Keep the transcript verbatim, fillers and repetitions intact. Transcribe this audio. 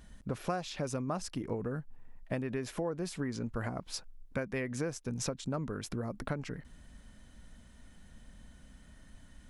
The flesh has a musky odor, and it is for this reason, perhaps, that they exist in such numbers throughout the country.